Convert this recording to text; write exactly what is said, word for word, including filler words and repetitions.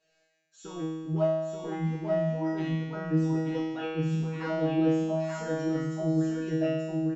So what so what normally what this would look like is you would have a list of hazards lists over certain events over